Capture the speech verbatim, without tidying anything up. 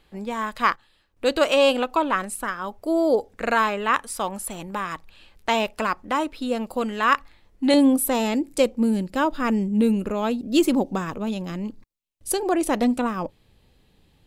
สัญญาค่ะโดยตัวเองแล้วก็หลานสาวกู้รายละ สองแสน บาทแต่กลับได้เพียงคนละ หนึ่งแสนเจ็ดหมื่นเก้าพันหนึ่งร้อยยี่สิบหก บาทว่าอย่างนั้นซึ่งบริษัทดังกล่าว